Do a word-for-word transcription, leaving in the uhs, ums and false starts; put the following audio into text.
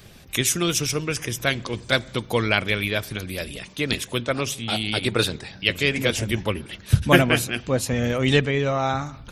que es uno de esos hombres que está en contacto con la realidad en el día a día. ¿Quién es? Cuéntanos y... Aquí presente. ¿Y a qué dedica su tiempo libre? Bueno, pues, pues eh, hoy le he pedido a